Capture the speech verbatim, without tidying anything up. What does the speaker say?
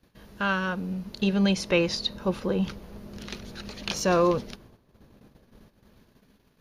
um, evenly spaced, hopefully. So